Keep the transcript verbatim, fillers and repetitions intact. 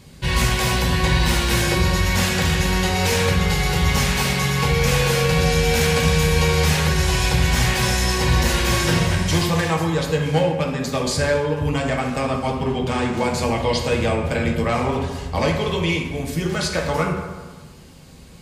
Avui estem molt pendents del cel, una llevantada pot provocar aiguats a la costa i al prelitoral. Eloi Cordomí, confirmes que cauran